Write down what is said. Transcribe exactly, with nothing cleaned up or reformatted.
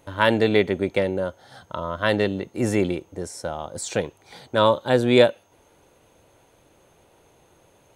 handle it, we can uh, uh, handle it easily this uh, strain. Now, as we are